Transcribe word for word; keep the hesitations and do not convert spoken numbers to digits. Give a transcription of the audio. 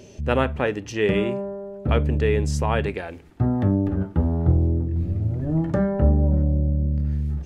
Then I play the G, open D and slide again.